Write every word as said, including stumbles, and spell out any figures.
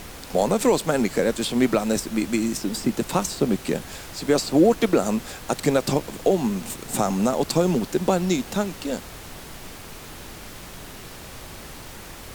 utmanande för oss människor, eftersom vi ibland är, vi, vi sitter fast så mycket. Så vi har svårt ibland att kunna ta, omfamna och ta emot en, bara en ny tanke.